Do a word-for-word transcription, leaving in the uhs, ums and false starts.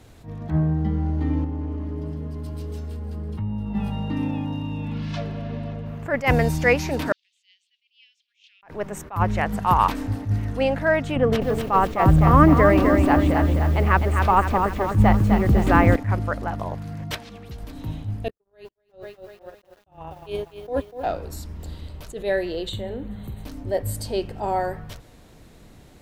For demonstration purposes, the videos were shot with the spa jets off. We encourage you to leave the spa jets on during your session and have the spa temperature set to your desired comfort level. A great, great, great spa is horse pose. It's a variation. Let's take our